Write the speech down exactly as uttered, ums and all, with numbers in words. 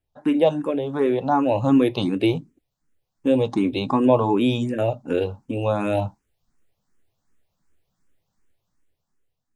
tư nhân con ấy về Việt Nam khoảng hơn mười tỷ một tí, hơn mười tỷ một tí con Model Y đó. Ừ. Nhưng mà